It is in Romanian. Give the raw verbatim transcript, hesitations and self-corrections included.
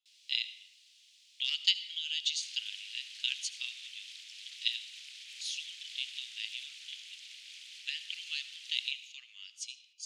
Toate înregistrările cărți audio punct e u sunt din domeniul public. Pentru mai multe informații,